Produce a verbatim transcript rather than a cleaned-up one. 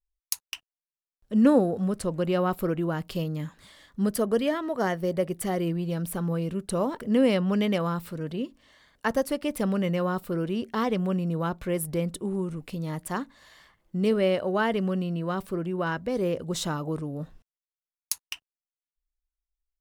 Nũũ mũtongoria wa bũrũri wa Kenya? Mũtongoria mũgathe Ndagĩtarĩ William Samoei Ruto nĩwe mũnene wa bũrũri. Atatuĩkĩte mũnene wa bũrũri arĩ mũnini wa President Uhuru Kenyatta. Nĩwe warĩ mũnini wa bũrũri wa mbere gũcagũrwo.